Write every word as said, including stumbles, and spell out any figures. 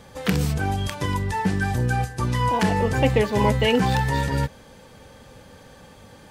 Uh, it looks like there's one more thing.